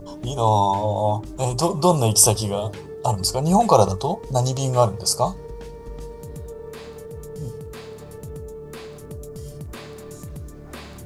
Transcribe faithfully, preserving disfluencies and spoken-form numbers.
いやー、え、ど、どんな行き先があるんですか？日本からだと何便があるんですか？